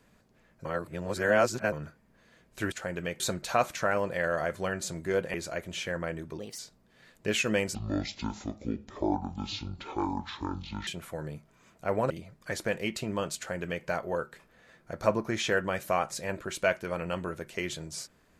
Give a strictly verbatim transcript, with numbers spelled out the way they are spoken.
Marvin was there as a ten. Through trying to make some tough trial and error, I've learned some good ways I can share my new beliefs. This remains the most difficult part of this entire transition for me. I want to be. I spent eighteen months trying to make that work. I publicly shared my thoughts and perspective on a number of occasions.